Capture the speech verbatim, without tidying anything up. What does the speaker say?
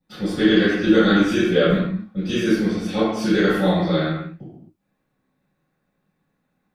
muss regelrecht liberalisiert werden, und dieses muss das Hauptziel der Reform sein.